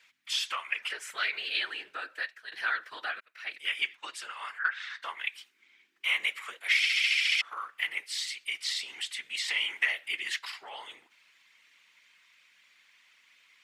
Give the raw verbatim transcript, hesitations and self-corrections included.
stomach. The slimy alien bug that Clint Howard pulled out of the pipe. Yeah, he puts it on her stomach. And they put a sh her, and it's it seems to be saying that it is crawling